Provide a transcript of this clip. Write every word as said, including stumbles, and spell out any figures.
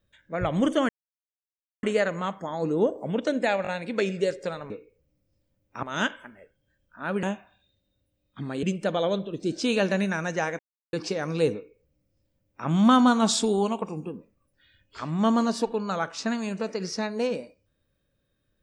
వాళ్ళు అమృతం అడిగారమ్మా, పావులు అమృతం తేవడానికి బయలుదేరుతున్నాను అమ్మా అన్నాడు. ఆవిడ అమ్మ ఇంత బలవంతుడు తెచ్చేయగలడని నాన్న జాగ్రత్త వచ్చి అనలేదు. అమ్మ మనస్సు అని ఒకటి ఉంటుంది. అమ్మ మనసుకున్న లక్షణం ఏమిటో తెలుసా అండి?